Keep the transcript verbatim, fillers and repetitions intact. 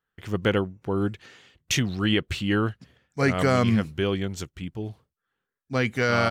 of a better word, to reappear. Like um, when you have billions of people. Like uh,